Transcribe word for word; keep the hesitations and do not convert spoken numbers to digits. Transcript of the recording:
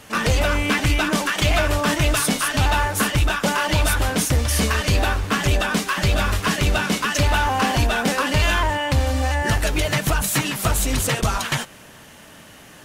Arriba, arriba, arriba, arriba, arriba, arriba, arriba, arriba, arriba, arriba, arriba, arriba, arriba, arriba. Lo que viene fácil, fácil se va.